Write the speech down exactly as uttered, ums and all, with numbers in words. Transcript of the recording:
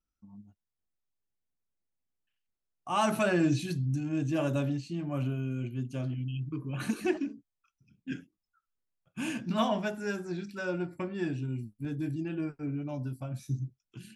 Ah, il fallait juste de me dire Da Vinci, moi je, je vais dire Leonardo, quoi. Non, en fait, c'est c'est juste le, le premier. Je, je vais deviner le, le nom de famille.